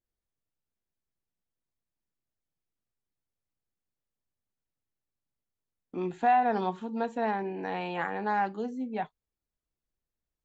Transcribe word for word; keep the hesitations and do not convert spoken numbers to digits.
م، فعلا المفروض مثلا، يعني انا جوزي بياخد